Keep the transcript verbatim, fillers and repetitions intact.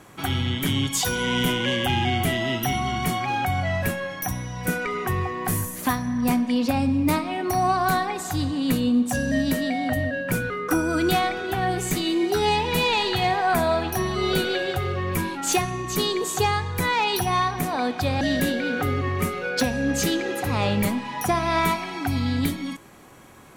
一起放羊的人儿莫心急，姑娘有心也有意，相亲相爱要真意，真情才能在一起。